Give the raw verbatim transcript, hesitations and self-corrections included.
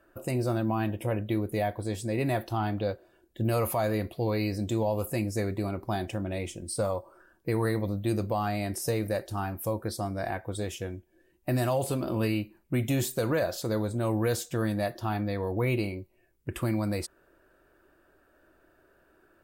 things on their mind to try to do with the acquisition. They didn't have time to, to notify the employees and do all the things they would do in a planned termination. So they were able to do the buy-in, save that time, focus on the acquisition, and then ultimately reduce the risk. So there was no risk during that time they were waiting between when they